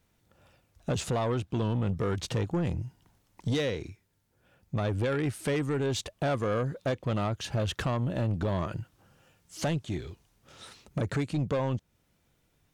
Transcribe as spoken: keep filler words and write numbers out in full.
as flowers bloom and birds take wing. Yea, my very favoritest ever equinox has come and gone. Thank you. My creaking bones